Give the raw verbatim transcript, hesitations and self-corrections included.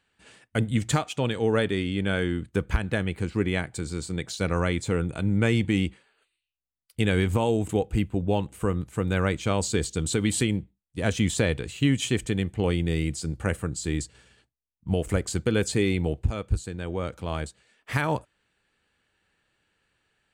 And you've touched on it already, you know, the pandemic has really acted as an accelerator and, and maybe, you know, evolved what people want from, from their H R system. So we've seen, as you said, a huge shift in employee needs and preferences, more flexibility, more purpose in their work lives. How